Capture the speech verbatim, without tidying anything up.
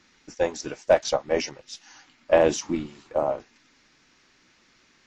the things that affects our measurements as we uh,